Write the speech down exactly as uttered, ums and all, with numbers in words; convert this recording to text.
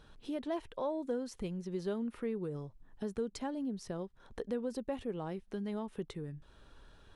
He had left all those things of his own free will, as though telling himself that there was a better life than they offered to him.